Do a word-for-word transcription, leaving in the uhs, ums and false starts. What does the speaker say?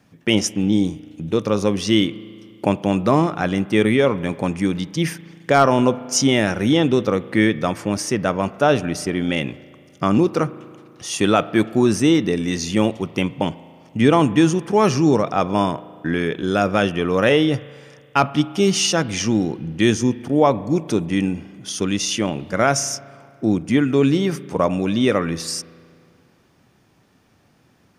pince ni d'autres objets contondants à l'intérieur d'un conduit auditif, car on n'obtient rien d'autre que d'enfoncer davantage le cérumen. En outre, cela peut causer des lésions au tympan. Durant deux ou trois jours avant le lavage de l'oreille, appliquez chaque jour deux ou trois gouttes d'une solution grasse ou d'huile d'olive pour amollir le